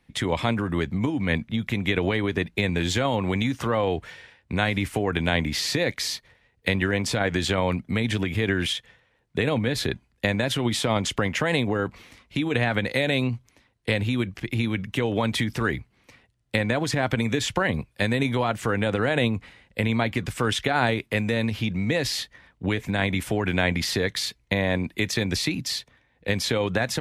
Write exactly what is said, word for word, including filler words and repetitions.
to one hundred with movement, you can get away with it in the zone. When you throw ninety-four to ninety-six and you're inside the zone, major league hitters, they don't miss it. And that's what we saw in spring training, where he would have an inning and he would he would go one, two, three. And that was happening this spring. And then he'd go out for another inning and he might get the first guy, and then he'd miss with ninety-four to ninety-six, and it's in the seats. And so that's